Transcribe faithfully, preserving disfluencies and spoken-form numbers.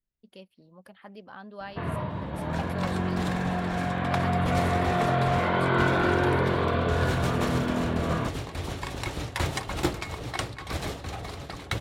كافي. ممكن حد يبقى عنده وعي في سن مثلا خمسة وعشرين وحد تاني في سن